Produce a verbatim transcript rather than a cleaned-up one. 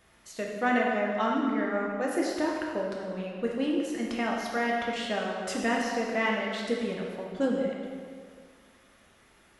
Stood in front of him on the bureau was a stuffed golden wing with wings and tail spread to show to best advantage the beautiful plumage.